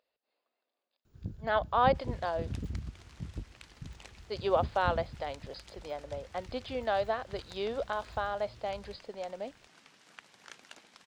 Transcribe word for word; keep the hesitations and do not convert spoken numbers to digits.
Now, I didn't know that you are far less dangerous to the enemy. And did you know that? That you are far less dangerous to the enemy?